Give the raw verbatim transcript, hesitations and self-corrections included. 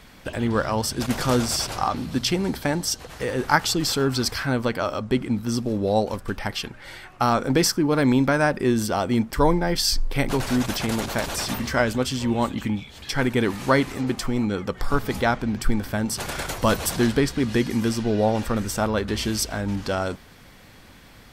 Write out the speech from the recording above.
anywhere else is because um, the chain link fence, it actually serves as kind of like a, a big invisible wall of protection. Uh, and basically what I mean by that is uh, the throwing knives can't go through the chain link fence. You can try as much as you want, you can try to get it right in between the, the perfect gap in between the fence, but there's basically a big invisible wall in front of the satellite dishes, and uh,